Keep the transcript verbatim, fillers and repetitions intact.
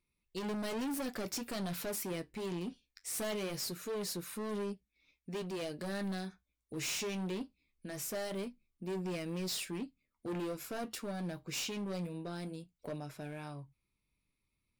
Ilimaliza katika nafasi ya pili, sare ya sufuri sufuri dhidi ya Ghana, ushindi na sare dhidi ya Misri uliofuatwa na kushindwa nyumbani kwa Mafarao.